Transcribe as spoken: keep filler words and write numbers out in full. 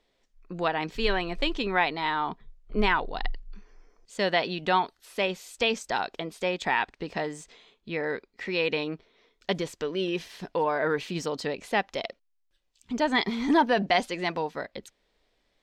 what I'm feeling and thinking right now. Now what? So that you don't stay, stay stuck and stay trapped because you're creating a disbelief or a refusal to accept it. It doesn't, it's not the best example for it's